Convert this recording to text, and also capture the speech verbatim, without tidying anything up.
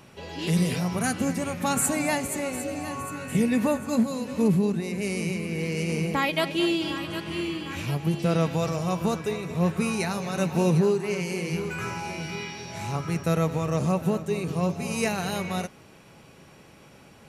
रे हमरा দুজন পাশে আইছে খেলবো কুহু কুহু রে তাই নাকি আমি তোর বড় হব তুই হবি আমার বহু রে আমি তোর বড় হব তুই হবি আমার